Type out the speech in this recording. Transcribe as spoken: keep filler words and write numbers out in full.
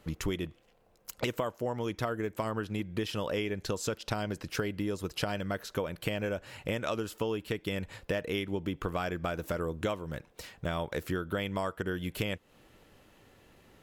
He tweeted, "If our formerly targeted farmers need additional aid until such time as the trade deals with China, Mexico, and Canada and others fully kick in, that aid will be provided by the federal government." Now, if you're a grain marketer, you can't